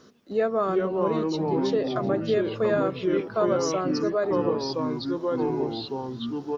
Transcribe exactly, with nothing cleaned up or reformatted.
y'abantu muri iki gice, amajyepfo ya afurika basanzwe barimo